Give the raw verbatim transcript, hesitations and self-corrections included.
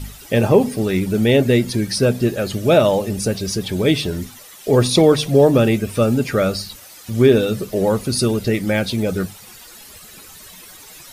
and hopefully the mandate to accept it as well in such a situation, or source more money to fund the trust with or facilitate matching other